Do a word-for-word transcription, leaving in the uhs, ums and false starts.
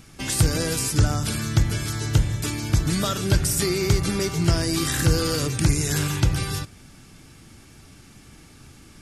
Slag, maar niks het met my gebeur.